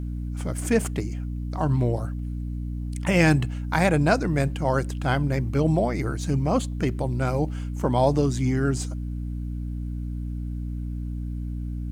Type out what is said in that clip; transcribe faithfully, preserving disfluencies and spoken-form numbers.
fifty or more. And I had another mentor at the time named Bill Moyers, who most people know from all those years